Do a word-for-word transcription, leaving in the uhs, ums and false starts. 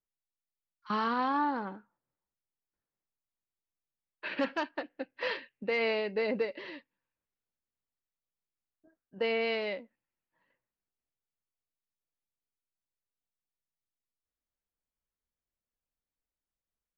아, 네, 네, 네, 네.